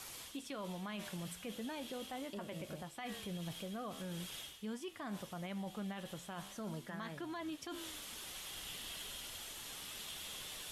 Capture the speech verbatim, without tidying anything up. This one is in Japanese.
衣装もマイクもつけてない状態で食べてくださいっていうのだけど、うん、よじかんとかの演目になるとさ、そうもいかない、幕間にちょっと